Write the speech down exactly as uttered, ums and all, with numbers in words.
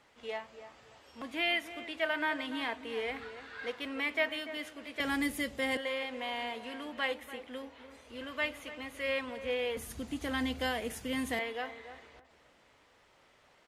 किया। मुझे स्कूटी चलाना नहीं आती है, लेकिन मैं चाहती हूँ कि स्कूटी चलाने से पहले मैं यूलू बाइक सीख लूँ। यूलू बाइक सीखने से मुझे स्कूटी चलाने का एक्सपीरियंस आएगा।